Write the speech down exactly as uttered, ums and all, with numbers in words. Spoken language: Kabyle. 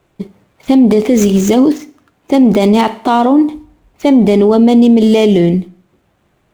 Tamda tazegzawt, tamda n iɛeṭṭaren, tamda n waman imellalen.